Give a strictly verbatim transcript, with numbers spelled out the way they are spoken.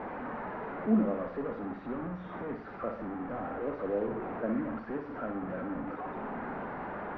Una de les seves missions és facilitar a qualsevol tenir accés a Internet.